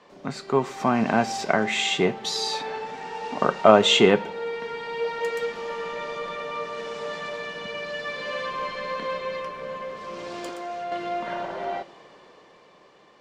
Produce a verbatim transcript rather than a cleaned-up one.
Let's go find us our ships. Or a ship.